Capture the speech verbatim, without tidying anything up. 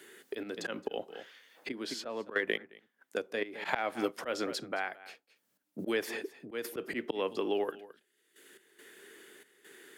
in the temple, he was celebrating that they have the presence back with with the people of the Lord.